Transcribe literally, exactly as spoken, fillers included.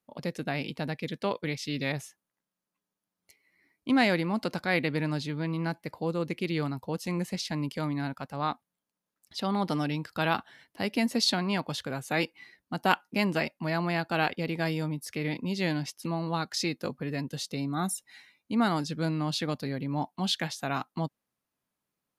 お手伝いいただけると嬉しいです。今よりもっと高いレベルの自分になって行動できるようなコーチングセッションに興味のある方は、ショーノートのリンクから体験セッションにお越しください。また、現在、もやもやからやりがいを見つけるにじゅうの質問ワークシートをプレゼントしています。今の自分のお仕事よりも、もしかしたらもっと